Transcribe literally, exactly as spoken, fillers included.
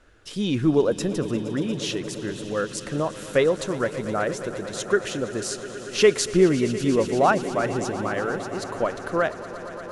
He who will attentively read Shakespeare's works cannot fail to recognize that the description of this Shakespearean view of life by his admirers is quite correct.